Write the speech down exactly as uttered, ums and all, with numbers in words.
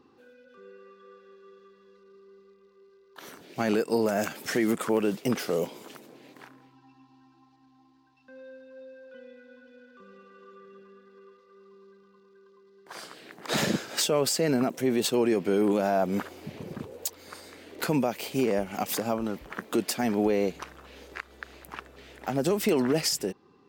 my little uh, pre-recorded intro. So I was saying in that previous audio boo, um, come back here after having a good time away, and I don't feel rested.